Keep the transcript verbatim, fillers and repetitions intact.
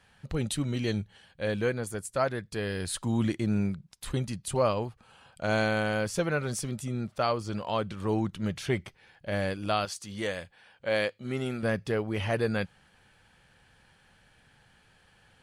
one point two million uh, learners that started uh, school in twenty twelve. Uh, seven hundred seventeen thousand odd wrote matric uh, last year, uh, meaning that uh, we had an